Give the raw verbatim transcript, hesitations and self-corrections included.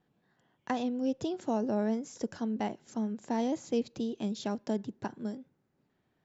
I am waiting for Laurance to come back from Fire Safety and Shelter Department